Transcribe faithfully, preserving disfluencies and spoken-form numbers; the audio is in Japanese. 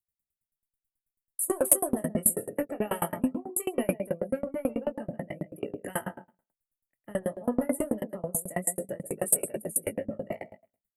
そう、そうなんです。だから、日本人がいても全然違和感がないっていうか、あの、同じような顔をした人たちが生活してるので、